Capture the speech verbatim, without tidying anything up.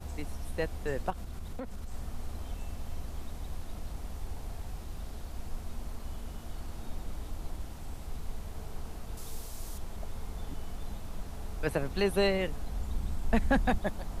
C'est cette partie. Ça fait plaisir.